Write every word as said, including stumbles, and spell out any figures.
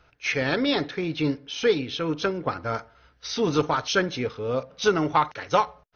全面推进税收征管的数字化升级和智能化改造。